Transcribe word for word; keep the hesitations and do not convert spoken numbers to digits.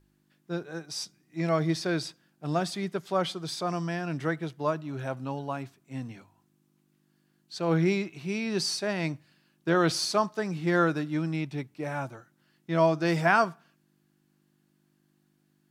The, you know, he says, unless you eat the flesh of the Son of Man and drink his blood, you have no life in you. So he, he is saying there is something here that you need to gather. You know, they have